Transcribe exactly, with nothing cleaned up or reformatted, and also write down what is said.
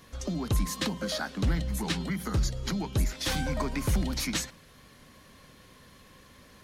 Otis, double shot, red rum, reverse, do up this. She got the fortress.